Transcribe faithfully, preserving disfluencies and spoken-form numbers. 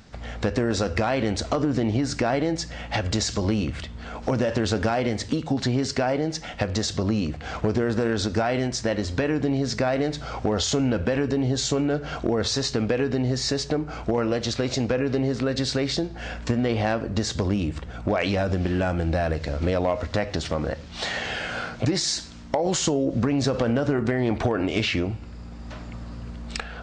that there is a guidance other than his guidance, have disbelieved. Or that there's a guidance equal to his guidance, have disbelieved. Or there's, there's a guidance that is better than his guidance, or a sunnah better than his sunnah, or a system better than his system, or a legislation better than his legislation, then they have disbelieved. وَعِيَاذٍ بِاللَّهِ مِنْ ذَلِكَ. May Allah protect us from that. This also brings up another very important issue.